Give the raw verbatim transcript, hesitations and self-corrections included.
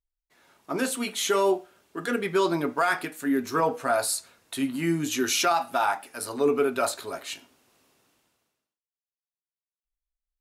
On this week's show, we're going to be building a bracket for your drill press to use your shop vac as a little bit of dust collection.